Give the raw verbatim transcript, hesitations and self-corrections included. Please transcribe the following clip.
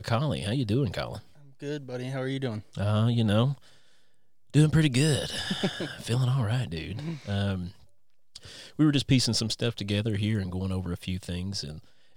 Collie. How you doing, Colin? I'm good, buddy. How are you doing? Uh, you know, doing pretty good. Feeling all right, dude. Um, we were just piecing some stuff together here and going over a few things, and